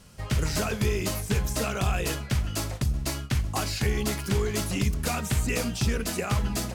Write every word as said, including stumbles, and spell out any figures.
Ржавеет цепь в сарае, ошейник твой летит ко всем чертям.